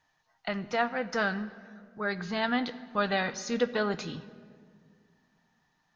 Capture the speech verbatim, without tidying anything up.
and Dehradun were examined for their suitability.